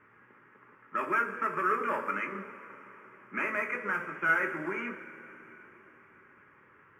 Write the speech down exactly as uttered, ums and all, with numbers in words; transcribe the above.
The width of the root opening may make it necessary to weave